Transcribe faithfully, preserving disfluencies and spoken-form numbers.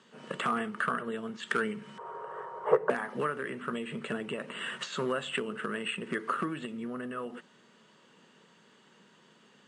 the time currently on screen. Hit back. What other information can I get? Celestial information. If you're cruising, you want to know